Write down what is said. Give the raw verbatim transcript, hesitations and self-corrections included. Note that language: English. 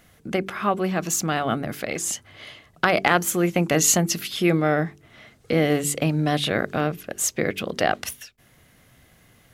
they probably have a smile on their face. I absolutely think that a sense of humor is a measure of spiritual depth.